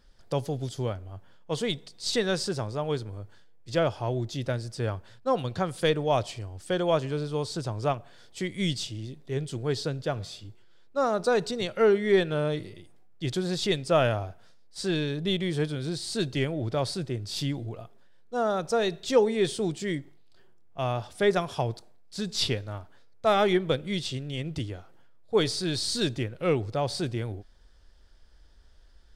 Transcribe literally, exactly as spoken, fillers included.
都付不出来嘛。哦，所以现在市场上为什么比较有毫无忌惮是这样？那我们看 Fed Watch 哦 ，Fed Watch 就是说市场上去预期联准会升降息。那在今年二月呢，也就是现在啊，是利率水准是 四点五 到 四点七五 啦。那在就业数据啊、呃、非常好之前啊，大家原本预期年底啊会是 四点二五 到 四点五。